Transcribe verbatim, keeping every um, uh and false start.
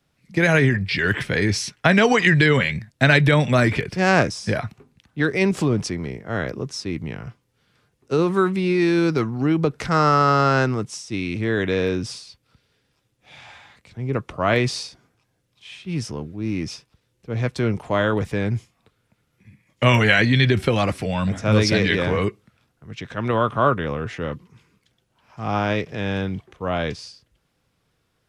Get out of here, jerk face. I know what you're doing, and I don't like it. Yes. Yeah. You're influencing me. All right, let's see. Yeah. Overview, the Rubicon. Let's see. Here it is. Can I get a price? Jeez Louise. Do I have to inquire within? Oh, yeah. You need to fill out a form. That's how They'll they send get you a yeah. quote. How much you come to our car dealership? High-end price.